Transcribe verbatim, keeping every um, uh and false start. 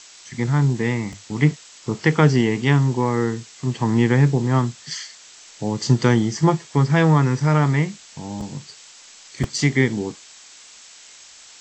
주긴 하는데, 우리 여태까지 얘기한 걸 좀 정리를 해보면, 어, 진짜 이 스마트폰 사용하는 사람의, 어, 규칙을 뭐,